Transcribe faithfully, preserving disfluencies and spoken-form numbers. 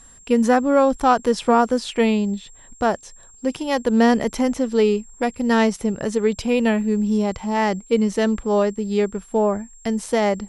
Genzaburo thought this rather strange, but, looking at the man attentively, recognized him as a retainer whom he had had in his employ the year before, and said,